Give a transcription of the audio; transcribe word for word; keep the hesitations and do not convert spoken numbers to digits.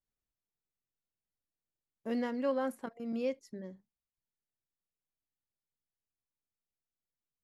Önemli olan samimiyet mi?